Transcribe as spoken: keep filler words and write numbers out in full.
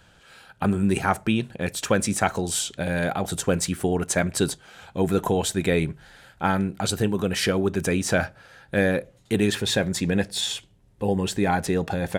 And then they have been. It's twenty tackles uh, out of twenty-four attempted over the course of the game. And as I think we're going to show with the data, uh, it is for seventy minutes, almost the ideal perfect